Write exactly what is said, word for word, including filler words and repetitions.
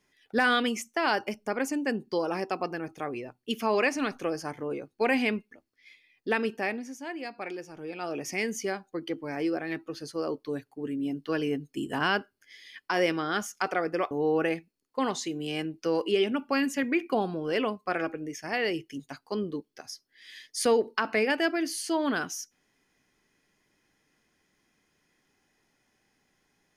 La amistad está presente en todas las etapas de nuestra vida y favorece nuestro desarrollo. Por ejemplo, la amistad es necesaria para el desarrollo en la adolescencia porque puede ayudar en el proceso de autodescubrimiento de la identidad. Además, a través de los valores, conocimiento, y ellos nos pueden servir como modelos para el aprendizaje de distintas conductas. So, apégate a personas